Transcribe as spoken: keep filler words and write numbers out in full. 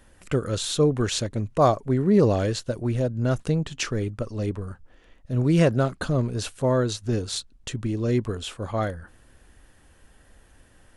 After a sober second thought, we realized that we had nothing to trade but labor, and we had not come as far as this to be laborers for hire.